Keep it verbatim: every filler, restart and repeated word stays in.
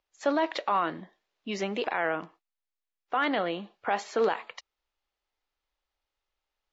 Select On using the arrow. Finally, press Select.